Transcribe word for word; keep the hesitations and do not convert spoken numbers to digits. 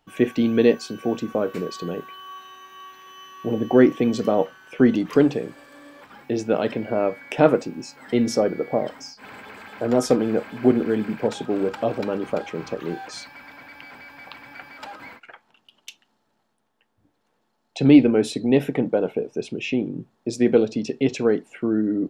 fifteen minutes and forty-five minutes to make. One of the great things about three D printing is that I can have cavities inside of the parts, and that's something that wouldn't really be possible with other manufacturing techniques. To me, the most significant benefit of this machine is the ability to iterate through